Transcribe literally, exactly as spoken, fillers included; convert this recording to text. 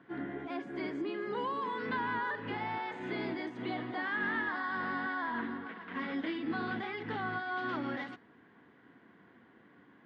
Este es mi mundo que se despierta al ritmo del corazón.